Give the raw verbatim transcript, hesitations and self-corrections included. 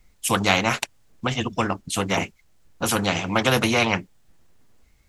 ส่วนใหญ่นะไม่ใช่ทุกคนหรอกส่วนใหญ่แล้วส่วนใหญ่มันก็เลยไปแย่งกัน